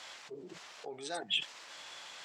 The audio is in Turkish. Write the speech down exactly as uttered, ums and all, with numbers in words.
O güzelmiş.